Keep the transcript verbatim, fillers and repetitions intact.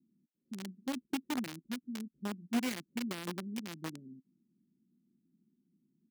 অদ্ভুত কিছু না থাকলে ঠোঁট জুড়ে আছে লাল রঙের আবরণ।